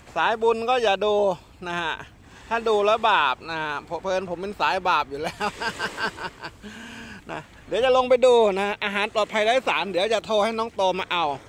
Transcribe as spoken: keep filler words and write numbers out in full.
สายบุญก็อย่าดูนะฮะถ้าดูแล้วบาปนะฮะเพลินผมเป็นสายบาปอยู่แล้วนะเดี๋ยวจะลงไปดูนะอาหารปลอดภัยไร้สารเดี๋ยวจะโทรให้น้องโตมาเอา